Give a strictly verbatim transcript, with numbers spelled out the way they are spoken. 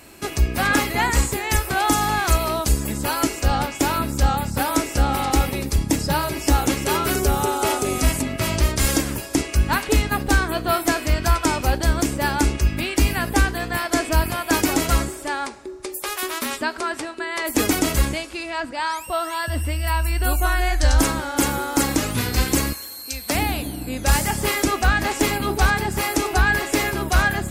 Sacode o médio, tem que rasgar uma porrada sem grave do paredão. E vem, e vai descendo, vai descendo, vai descendo, vai descendo, vai descendo.